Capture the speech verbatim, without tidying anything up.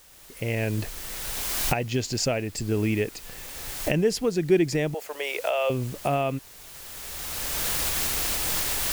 and I just decided to delete it. And this was a good example for me of um,